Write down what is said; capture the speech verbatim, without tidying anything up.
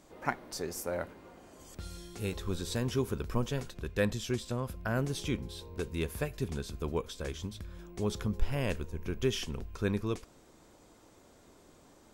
practice there. It was essential for the project, the dentistry staff and the students that the effectiveness of the workstations was compared with the traditional clinical approach.